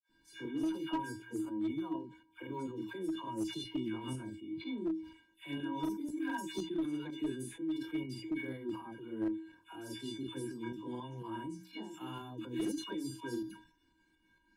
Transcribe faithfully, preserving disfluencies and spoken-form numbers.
So nothing is unusual. 还有种配套的气体阳伞体。And Olympic gas tissue is is in between two very popular uh, tissue places with long lines. Yes. Uh, but this place was